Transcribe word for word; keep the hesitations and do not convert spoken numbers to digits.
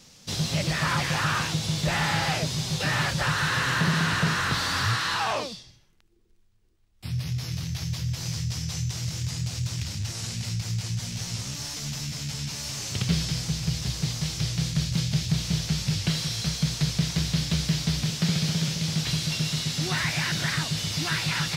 Why about? Why out